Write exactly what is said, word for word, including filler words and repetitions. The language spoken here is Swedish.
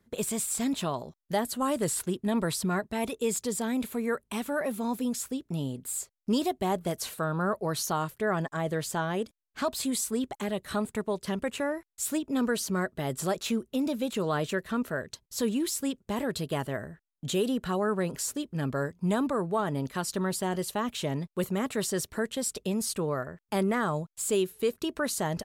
is essential. That's why the Sleep Number Smart Bed is designed for your ever-evolving sleep needs. Need a bed that's firmer or softer on either side? Helps you sleep at a comfortable temperature? Sleep Number Smart Beds let you individualize your comfort, so you sleep better together. J D Power ranks Sleep Number number one in customer satisfaction with mattresses purchased in-store. And now, save fifty percent